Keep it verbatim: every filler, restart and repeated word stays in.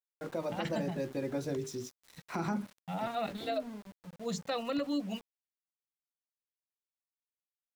लड़का बताता रहता है तेरे को सभी चीज। हाँ हाँ मतलब पूछता हूँ, मतलब वो घूम